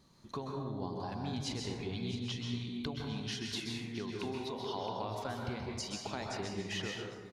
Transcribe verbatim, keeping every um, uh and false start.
公务往来密切的原因之一，东营市区有多座豪华饭店及快捷旅社，